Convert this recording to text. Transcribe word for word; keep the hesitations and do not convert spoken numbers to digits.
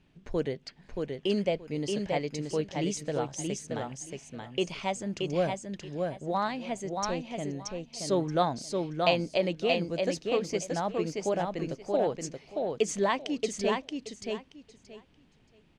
put it put it in that municipality, in that municipality for at least the last six months. Six months. It hasn't it worked. hasn't worked. Why has it, Why taken, has it taken so long? So long. And and again, and, with and this again, process with this now being caught up in the court, it's likely to it's take likely to take